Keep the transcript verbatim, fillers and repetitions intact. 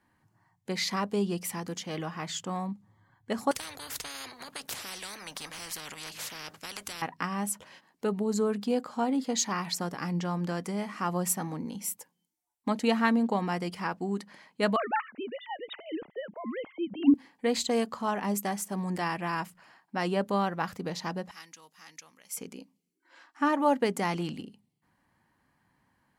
به شب صد و چهل و هشتم به خودم گفتم ما به کلام میگیم هزار و یک شب، ولی در اصل به بزرگی کاری که شهرزاد انجام داده حواسمون نیست. ما توی همین گنبد کبود یه بار وقتی به شب چهل و سوم رسیدیم رشته کار از دستمون در رفت و یه بار وقتی به شب پنجاه و پنجم رسیدیم. هر بار به دلیلی.